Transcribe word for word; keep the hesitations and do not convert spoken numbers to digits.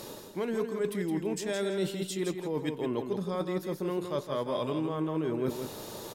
Türkmen hökümeti ýurdun çägine hiç ýyly kovid on dokuz hadisasynyň hasaba alynmanyny öňe